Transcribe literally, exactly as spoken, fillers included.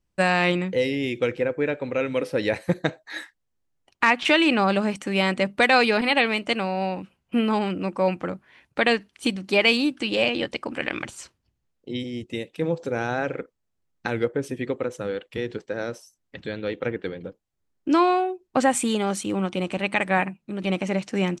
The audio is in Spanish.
vaina. Ey, cualquiera puede ir a comprar almuerzo allá. Actually, no, los estudiantes, pero yo generalmente no, no, no compro. Pero si tú quieres ir, tú llegas, yo te compro el almuerzo. Y tienes que mostrar algo específico para saber que tú estás estudiando ahí para que te vendan. No, o sea, sí, no, sí, uno tiene que recargar, uno tiene que ser estudiante.